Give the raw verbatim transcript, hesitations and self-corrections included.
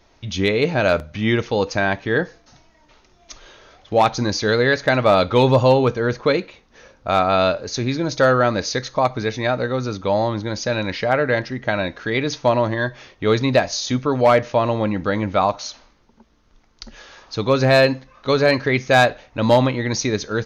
Jay had a beautiful attack here. I was watching this earlier. It's kind of a Govaho with Earthquake. Uh, so he's going to start around the six o'clock position. Yeah, there goes his Golem. He's going to send in a Shattered Entry, kind of create his funnel here. You always need that super wide funnel when you're bringing Valks. So goes ahead, goes ahead and creates that. In a moment, you're going to see this Earth